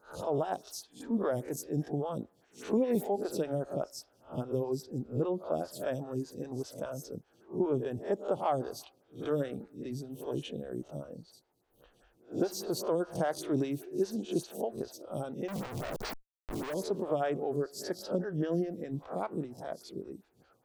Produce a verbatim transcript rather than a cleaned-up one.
collapse two brackets into one, truly focusing our cuts on those in middle-class families in Wisconsin who have been hit the hardest during these inflationary times. This historic tax relief isn't just focused on income tax. We also provide over six hundred million dollars in property tax relief,